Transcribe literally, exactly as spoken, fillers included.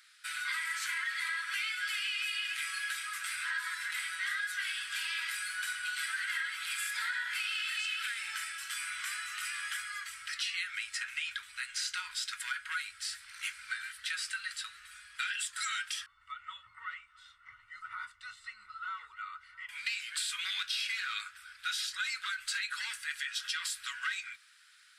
Meter needle then starts to vibrate. It moved just a little. That's good, but not great. You have to sing louder. It needs some more cheer. The sleigh won't take off if it's just the rain.